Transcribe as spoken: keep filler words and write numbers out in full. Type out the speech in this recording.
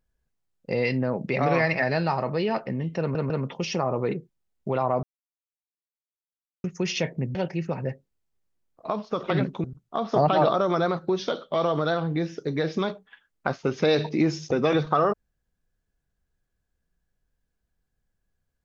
آه، انه بيعملوا اه. يعني اعلان لعربيه، ان انت لما لما لما تخش العربيه والعربيه في وشك من دماغك تجيب لوحدها. ابسط حاجه في الم... الكمبيوتر، ابسط حاجه، اه. قرا ملامح وشك، قرا ملامح جس... جسمك، حساسيه تقيس درجه حراره.